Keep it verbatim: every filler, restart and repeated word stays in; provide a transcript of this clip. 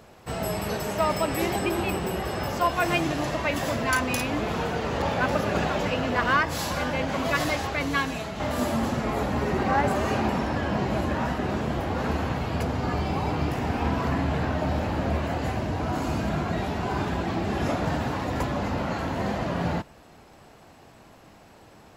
So, pag so far na niluto pa yung food namin. Tapos ito na sa inyo lahat. And then, kung magkano na-spend namin. Guys,